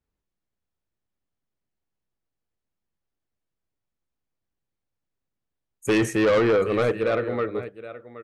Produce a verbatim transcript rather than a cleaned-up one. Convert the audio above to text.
Sí, sí, obvio, eso no se quiere dar como el gusto.